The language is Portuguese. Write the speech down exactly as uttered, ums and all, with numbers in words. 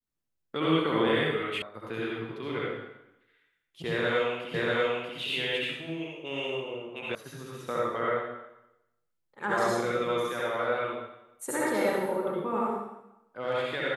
Pelo que eu lembro, tinha na T V Cultura, que era um que, era um que tinha tipo um, um, um galo, não sei se você sabe qual é, um Ah, galo grandão assim amarelo. será que é o Cocoricó? Eu acho que era